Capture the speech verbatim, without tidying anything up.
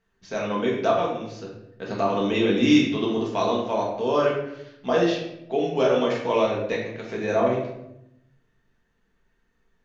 Você era no meio da bagunça. Eu sentava no meio ali, todo mundo falando, falatório. Mas como era uma escola técnica federal, a gente